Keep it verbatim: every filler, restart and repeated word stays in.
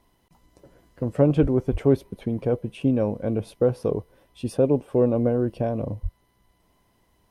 Confronted with a choice between cappuccino and espresso, she settled for an Americano.